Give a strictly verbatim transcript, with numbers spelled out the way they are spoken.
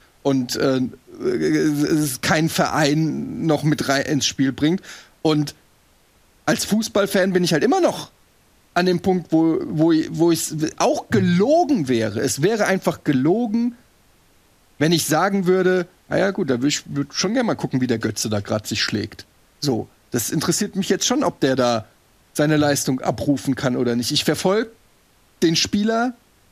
und äh, es kein Verein noch mit rein ins Spiel bringt. Und als Fußballfan bin ich halt immer noch an dem Punkt, wo, wo, wo es auch gelogen wäre. Es wäre einfach gelogen, wenn ich sagen würde, naja gut, da würde ich würd schon gerne mal gucken, wie der Götze da gerade sich schlägt. So, das interessiert mich jetzt schon, ob der da seine Leistung abrufen kann oder nicht. Ich verfolge den Spieler